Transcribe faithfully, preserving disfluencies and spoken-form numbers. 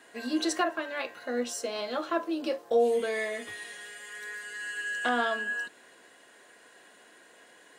You just gotta find the right person. It'll happen when you get older. Um,